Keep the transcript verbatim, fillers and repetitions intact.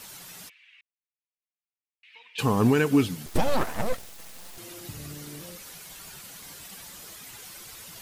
Photon when it was born.